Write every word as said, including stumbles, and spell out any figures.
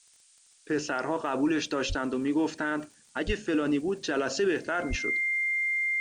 پسرها قبولش داشتند و میگفتند اگه فلانی بود جلسه بهتر میشد.